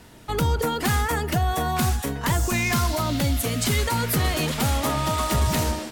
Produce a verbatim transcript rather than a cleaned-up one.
路途坎坷，爱会让我们坚持到最后。